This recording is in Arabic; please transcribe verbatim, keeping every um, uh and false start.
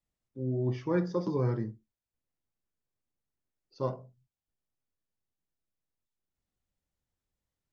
وشوية صلصة صغيرين. صح.